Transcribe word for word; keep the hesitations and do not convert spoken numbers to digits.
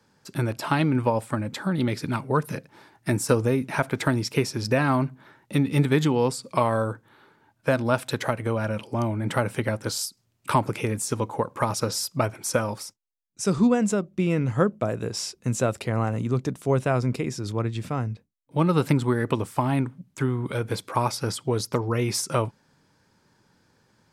And the time involved for an attorney makes it not worth it. And so they have to turn these cases down. And individuals are then left to try to go at it alone and try to figure out this complicated civil court process by themselves. So who ends up being hurt by this in South Carolina? You looked at four thousand cases. What did you find? One of the things we were able to find through uh, this process was the race of